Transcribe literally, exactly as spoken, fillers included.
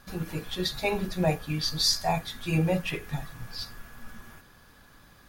Painting fixtures tended to make use of stacked geometric patterns.